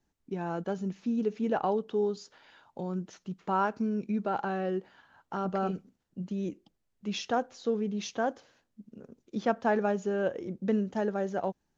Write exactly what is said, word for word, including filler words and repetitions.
Ja, da sind viele, viele Autos und die parken überall. Aber Okay. die, die Stadt, so wie die Stadt, ich habe teilweise, ich bin teilweise auch